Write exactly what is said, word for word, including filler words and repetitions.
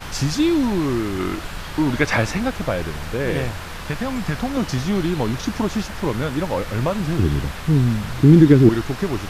지지율을 우리가 잘 생각해 봐야 되는데 네. 대통령, 대통령 지지율이 뭐 육십 퍼센트 칠십 퍼센트면 이런 거 얼마든지 해도 됩니다. 음. 국민들께서 오히려 좋게 보실